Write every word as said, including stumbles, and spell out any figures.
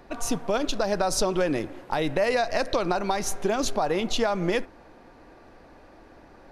Participante da redação do Enem. A ideia é tornar mais transparente a metodologia